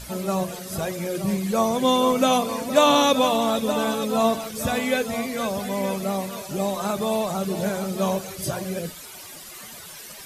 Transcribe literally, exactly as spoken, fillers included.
الله سيدي يا مولا يا أبا عبد الله سيدي يا مولا يا أبا عبد الله سيدي